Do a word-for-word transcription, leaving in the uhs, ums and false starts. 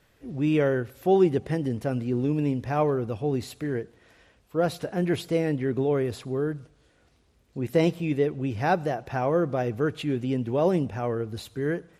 We are fully dependent on the illuminating power of the Holy Spirit for us to understand your glorious word. We thank you that we have that power by virtue of the indwelling power of the Spirit.